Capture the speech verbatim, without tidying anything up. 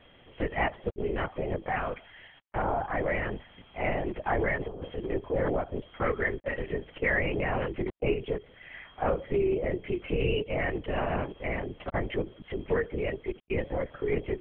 said absolutely nothing about uh, Iran and Iran's illicit nuclear weapons program that it is carrying out under the aegis of the N P T and uh, and trying to subvert the N P T as North Korea did